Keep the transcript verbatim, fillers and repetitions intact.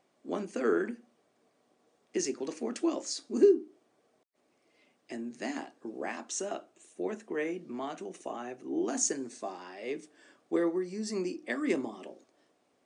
one third is equal to four twelfths. Woohoo! And that wraps up fourth grade Module five, Lesson five, where we're using the area model